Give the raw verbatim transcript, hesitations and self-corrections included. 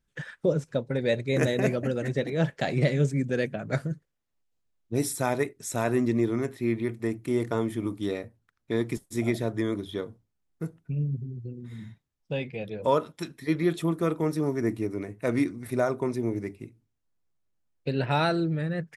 बस कपड़े पहन के नए नए कपड़े पहन के चले गए और खाई आए उसकी तरह खाना। भाई सारे सारे इंजीनियरों ने थ्री इडियट देख के ये काम शुरू किया है कि किसी की हाँ। शादी में घुस जाओ। हम्म हम्म, हम्म, सही कह रहे हो। और थ्री इडियट छोड़ के और कौन सी मूवी देखी है तूने अभी फिलहाल कौन सी मूवी देखी? फिलहाल मैंने